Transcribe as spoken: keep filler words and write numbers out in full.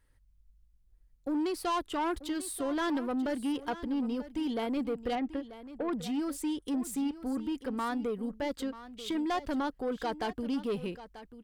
उन्नी सौ चौंठ च सोलां नवंबर गी अपनी नियुक्ति लैने दे परैंत्त, ओह् जी ओ सी इन सी पूरबी कमान दे रूपै च शिमला थमां कोलकाता टुरी गे हे।